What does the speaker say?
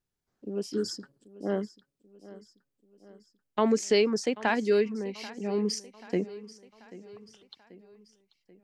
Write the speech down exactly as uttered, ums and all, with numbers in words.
E você? Isso. É. Almocei, almocei tarde hoje, mas já almocei.